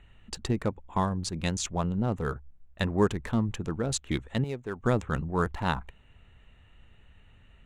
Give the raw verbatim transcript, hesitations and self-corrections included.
to take up arms against one another, and were to come to the rescue if any of their brethren were attacked.